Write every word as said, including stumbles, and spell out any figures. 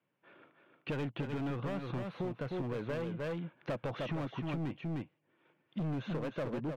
car il te donnera sans faute à son réveil ta portion accoutumée. Il ne saurait tarder